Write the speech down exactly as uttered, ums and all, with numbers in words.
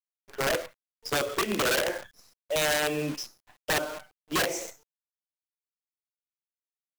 correct? So I've been there, and but yes,